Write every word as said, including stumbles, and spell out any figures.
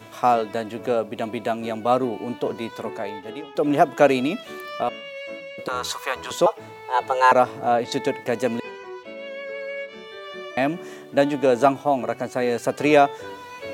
hal dan juga bidang-bidang yang baru untuk diterokai. Jadi untuk melihat perkara ini, Doktor Sufian Jusuf, pengarah Institut Kajian M, dan juga Zhang Hong, rakan saya Satria,